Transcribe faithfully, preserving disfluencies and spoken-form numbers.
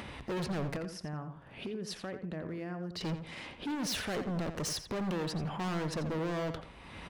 There was no ghost now. He was frightened at reality. He was frightened at the splendors and horrors of the world.